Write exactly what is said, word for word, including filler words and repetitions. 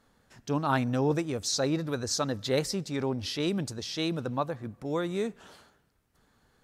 Don't I know that you have sided with the son of Jesse to your own shame and to the shame of the mother who bore you?